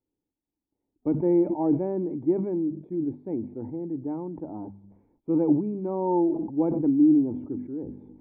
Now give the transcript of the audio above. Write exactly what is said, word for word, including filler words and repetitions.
But they are then given to the saints. They're handed down to us so that we know what the meaning of Scripture is.